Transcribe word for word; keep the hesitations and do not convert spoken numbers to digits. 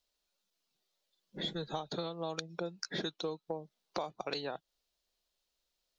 施塔特劳林根是德国巴伐利亚州的一个市镇。